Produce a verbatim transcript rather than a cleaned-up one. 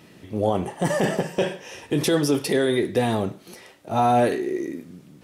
one in terms of tearing it down. Uh,